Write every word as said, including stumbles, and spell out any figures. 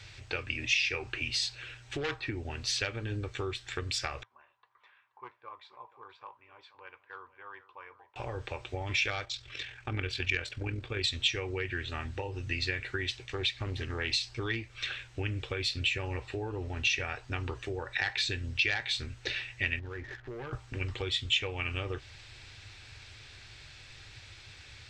W Showpiece four two one seven in the first from Southland. QuickDog Software has helped me isolate a pair of very playable Power Pup long shots. I'm going to suggest win, place, and show wagers on both of these entries. The first comes in race three. Win, place, and show in a four to one shot. Number four, Axon Jackson. And in race four, win, place, and show on another